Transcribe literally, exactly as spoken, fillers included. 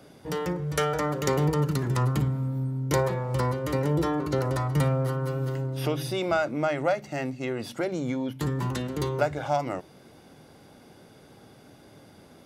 So see, my, my right hand here is really used like a hammer.